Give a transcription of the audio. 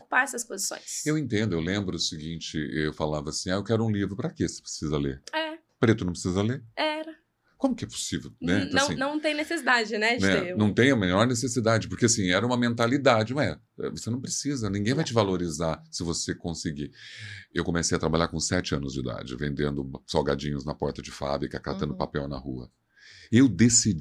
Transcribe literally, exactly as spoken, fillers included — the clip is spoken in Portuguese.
ocupar essas posições. Eu entendo, eu lembro o seguinte, eu falava assim, ah, eu quero um livro, pra que você precisa ler? É. Preto não precisa ler? Era. Como que é possível, né? Então, não, assim, não tem necessidade, né, de né? ter. Não tem a menor necessidade, porque assim, era uma mentalidade, não é? Você não precisa, ninguém vai te valorizar se você conseguir. Eu comecei a trabalhar com sete anos de idade, vendendo salgadinhos na porta de fábrica, catando uhum. papel na rua. Eu decidi